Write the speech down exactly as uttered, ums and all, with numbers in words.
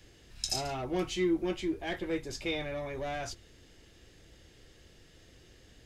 Uh, once you once you activate this can, it only lasts